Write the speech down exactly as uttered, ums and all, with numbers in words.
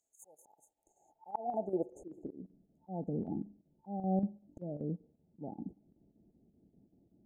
I want to be with T C all day long. All day long.